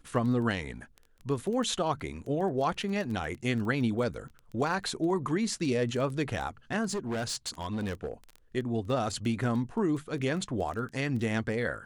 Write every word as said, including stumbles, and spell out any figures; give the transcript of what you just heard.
from the rain. Before stalking or watching at night in rainy weather, wax or grease the edge of the cap as it rests on the nipple. It will thus become proof against water and damp air.